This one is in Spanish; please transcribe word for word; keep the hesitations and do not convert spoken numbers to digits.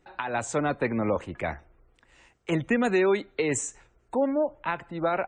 A la zona tecnológica. El tema de hoy es cómo activar